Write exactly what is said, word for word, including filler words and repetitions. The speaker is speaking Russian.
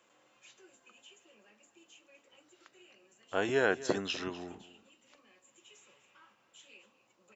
а я один живу